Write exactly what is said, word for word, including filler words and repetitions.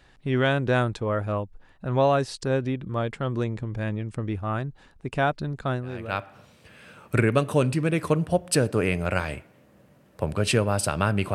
He ran down to our help, and while I steadied my trembling companion from behind, the captain kindly ครับหรือบางคนที่ไม่ได้ค้นพบเจอตัวเองอะไรผมก็เชื่อว่าสามารถมี